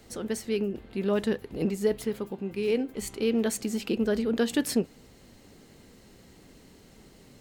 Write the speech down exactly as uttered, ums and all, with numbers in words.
Und weswegen die Leute in die Selbsthilfegruppen gehen, ist eben, dass die sich gegenseitig unterstützen.